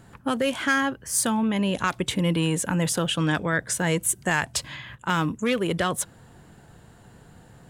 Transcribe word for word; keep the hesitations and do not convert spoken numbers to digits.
Well, they have so many opportunities on their social network sites that um, really adults